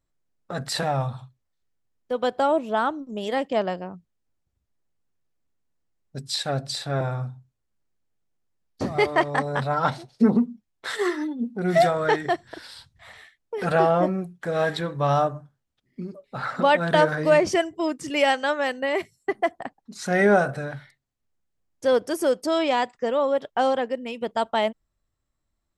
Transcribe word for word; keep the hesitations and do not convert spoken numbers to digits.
अच्छा। तो बताओ राम मेरा क्या लगा? अच्छा अच्छा। अ, राम रुक जाओ भाई। राम का जो बाप। बहुत अरे टफ भाई। क्वेश्चन पूछ लिया ना मैंने। सही बात है। सोचो सोचो, याद करो, और और अगर नहीं बता पाए